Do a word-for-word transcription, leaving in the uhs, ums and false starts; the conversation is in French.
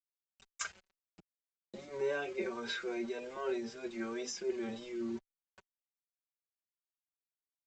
L'Immergue reçoit également les eaux du ruisseau le Liou.